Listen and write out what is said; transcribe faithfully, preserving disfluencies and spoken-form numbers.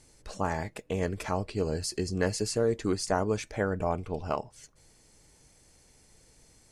Plaque and calculus is necessary to establish periodontal health.